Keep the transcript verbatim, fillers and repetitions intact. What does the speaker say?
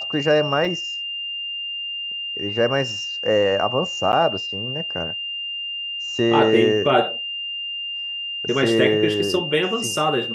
que já é mais. Ele já é mais é, avançado, assim, né, cara? Ah, tem, Você. claro, tem umas técnicas que Você. são bem Sim. avançadas,